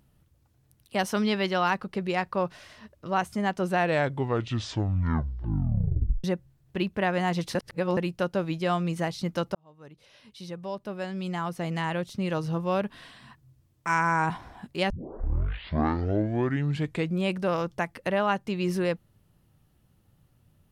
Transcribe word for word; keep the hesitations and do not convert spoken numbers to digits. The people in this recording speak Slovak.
Ja som nevedela ako keby ako vlastne na to zareagovať, že som že pripravená, že čo hovorí toto video, mi začne toto hovoriť. Čiže bol to veľmi naozaj náročný rozhovor a ja hovorím, že keď niekto tak relativizuje